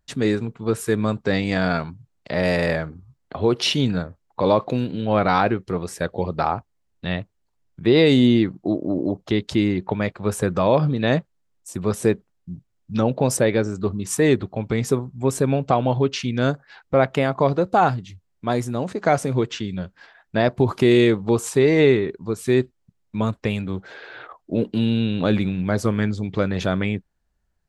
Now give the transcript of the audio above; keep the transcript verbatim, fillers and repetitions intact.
mesmo que você mantenha é, rotina. Coloca um, um horário para você acordar, né? Vê aí o, o, o que que, como é que você dorme, né? Se você não consegue às vezes dormir cedo, compensa você montar uma rotina para quem acorda tarde, mas não ficar sem rotina, né? Porque você você mantendo um, um, ali um, mais ou menos um planejamento